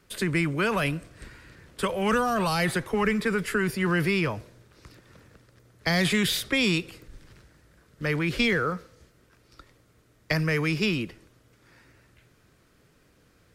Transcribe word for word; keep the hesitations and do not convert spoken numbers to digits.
to be willing to order our lives according to the truth you reveal. As you speak, may we hear and may we heed.